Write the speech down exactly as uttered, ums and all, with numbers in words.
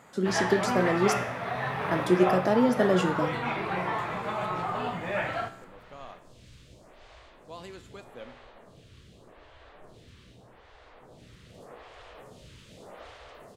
Sol·licituds de la llista adjudicatàries de l'ajuda.